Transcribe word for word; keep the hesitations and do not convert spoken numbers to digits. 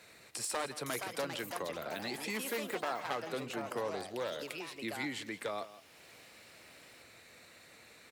decided to make a dungeon crawler. And if you think about how dungeon crawlers work, you've usually got